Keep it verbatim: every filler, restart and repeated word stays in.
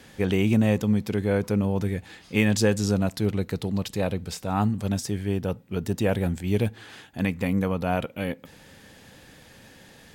gelegenheid om u terug uit te nodigen. Enerzijds is er natuurlijk het honderdjarig bestaan van S T V dat we dit jaar gaan vieren. En ik denk dat we daar... Uh,